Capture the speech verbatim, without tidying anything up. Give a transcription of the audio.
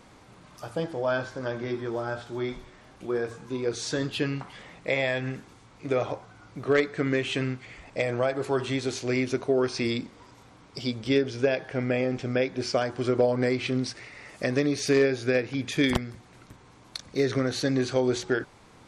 I think the last thing I gave you last week with the ascension and the Great Commission, and right before Jesus leaves, of course, he he gives that command to make disciples of all nations, and then he says that he too is going to send his Holy Spirit.